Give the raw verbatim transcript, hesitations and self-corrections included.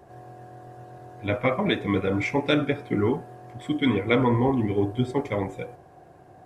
La parole est à Madame Chantal Berthelot, pour soutenir l'amendement numéro deux cent quarante-sept.